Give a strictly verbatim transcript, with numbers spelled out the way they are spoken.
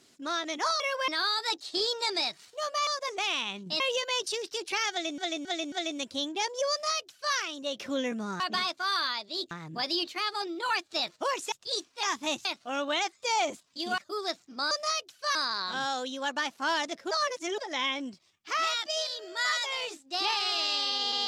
Mom and order in all the kingdometh, no matter the land. And you may choose to travel in, in, in, in the kingdom, you will not find a cooler mom. Or by far the um, whether you travel northeth, or easteth, or westeth, you are coolest mom not far. Oh, you are by far the coolest in the land. Happy Mother's Day!